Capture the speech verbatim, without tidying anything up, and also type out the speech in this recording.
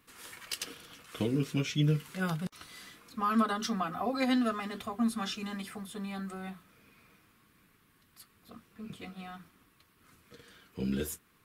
Trocknungsmaschine. Ja, jetzt malen wir dann schon mal ein Auge hin, wenn meine Trocknungsmaschine nicht funktionieren will. So ein Pünktchen hier. Warum lässt